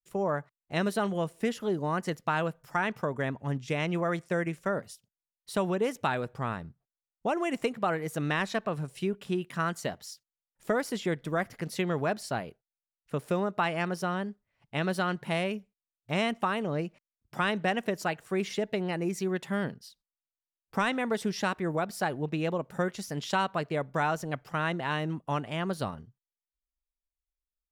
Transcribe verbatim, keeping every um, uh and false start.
twenty-four, Amazon will officially launch its Buy with Prime program on January thirty-first. So what is Buy with Prime? One way to think about it is a mashup of a few key concepts. First is your direct-to-consumer website, Fulfillment by Amazon, Amazon Pay, and finally, Prime benefits like free shipping and easy returns. Prime members who shop your website will be able to purchase and shop like they are browsing a Prime item on Amazon.